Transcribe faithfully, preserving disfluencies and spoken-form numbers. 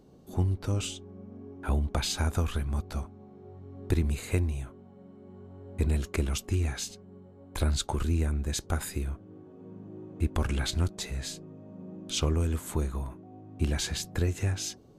juntos a un pasado remoto, primigenio, en el que los días transcurrían despacio y por las noches solo el fuego y las estrellas